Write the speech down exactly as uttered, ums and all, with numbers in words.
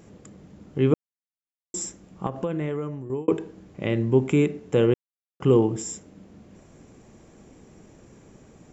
River Close, Upper Neram Road and Bukit Teresa Close.